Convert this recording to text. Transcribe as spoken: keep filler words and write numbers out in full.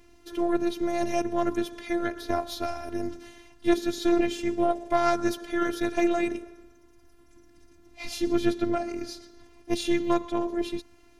store, this man had one of his parrots outside, and just as soon as she walked by, this parrot said, "Hey, lady." And she was just amazed. And she looked over and she said,